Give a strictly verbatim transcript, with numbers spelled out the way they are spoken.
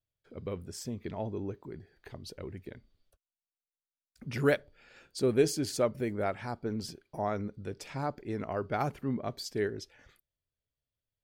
above the sink and all the liquid comes out again. Drip. So this is something that happens on the tap in our bathroom upstairs.